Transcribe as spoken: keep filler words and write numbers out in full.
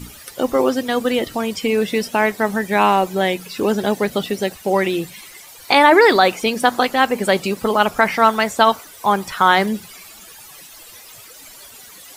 Oprah was a nobody at twenty-two. She was fired from her job. Like, she wasn't Oprah until she was like forty. And I really like seeing stuff like that because I do put a lot of pressure on myself on time.